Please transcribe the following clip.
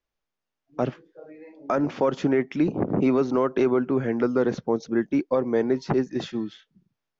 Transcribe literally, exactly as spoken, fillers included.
Unfortunately, he was not able to handle the responsibility or manage his issues.